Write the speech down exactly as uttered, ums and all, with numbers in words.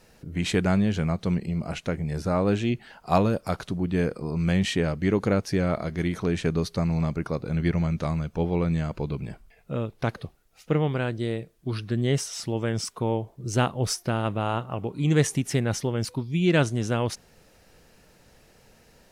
vyššie dane, že na tom im až tak nezáleží, ale ak tu bude menšia byrokracia, ak rýchlejšie dostanú napríklad environmentálne povolenia a podobne. E, takto. V prvom rade už dnes Slovensko zaostáva, alebo investície na Slovensku výrazne zaostávajú